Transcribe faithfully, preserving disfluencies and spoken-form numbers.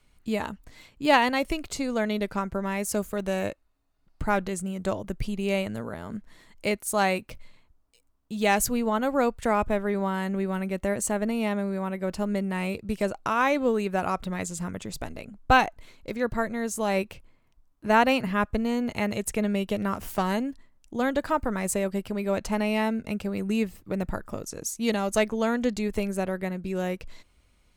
Yeah. Yeah. And I think too, learning to compromise. So for the Proud Disney adult, the P D A in the room, it's like, yes, we want to rope drop everyone. We want to get there at seven a.m. and we want to go till midnight, because I believe that optimizes how much you're spending. But if your partner's like, that ain't happening and it's going to make it not fun, learn to compromise. Say, okay, can we go at ten a.m. and can we leave when the park closes? You know, it's like, learn to do things that are going to be like,